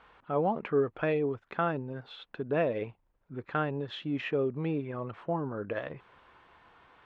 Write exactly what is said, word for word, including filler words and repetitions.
I want to repay with kindness today the kindness you showed me on a former day.